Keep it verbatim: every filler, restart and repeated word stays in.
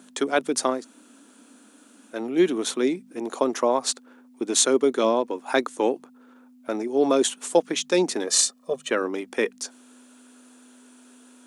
to advertise, and ludicrously in contrast with the sober garb of Hagthorpe and the almost foppish daintiness of Jeremy Pitt.